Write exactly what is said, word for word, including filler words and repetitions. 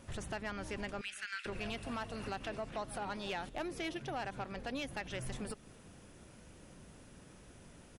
przestawiano z jednego miejsca na drugie, nie tłumacząc dlaczego, po co, a nie jak. Ja bym sobie życzyła reformy. To nie jest tak, że jesteśmy